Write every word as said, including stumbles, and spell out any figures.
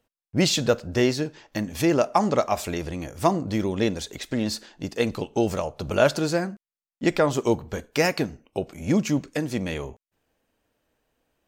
Wist je dat deze en vele andere afleveringen van de Jeroen Leenders Experience niet enkel overal te beluisteren zijn? Je kan ze ook bekijken op YouTube en Vimeo.